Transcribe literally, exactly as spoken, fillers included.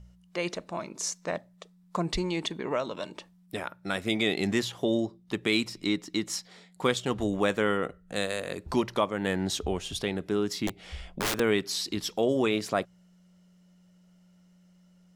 data points that continue to be relevant. Yeah, and I think in, in this whole debate, it, it's questionable whether uh, good governance or sustainability, whether it's it's always like